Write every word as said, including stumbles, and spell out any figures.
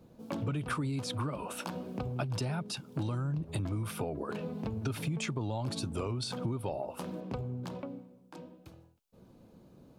but it creates growth. Adapt, learn, and move forward. The future belongs to those who evolve.